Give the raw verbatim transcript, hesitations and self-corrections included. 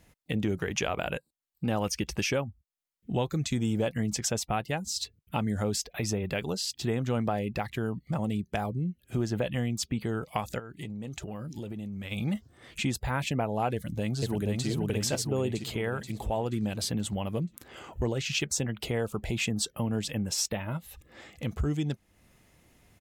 and do a great job at it. Now let's get to the show. Welcome to the Veterinary Success Podcast. I'm your host, Isaiah Douglas. Today I'm joined by Doctor Melanie Bowden, who is a veterinarian speaker, author, and mentor living in Maine. She's passionate about a lot of different things, as we'll get into, but accessibility to care and quality medicine is one of them. Relationship-centered care for patients, owners, and the staff. Improving the